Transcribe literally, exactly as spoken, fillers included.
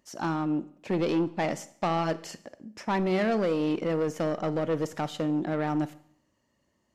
um, through the inquest, but primarily there was a, a lot of discussion around the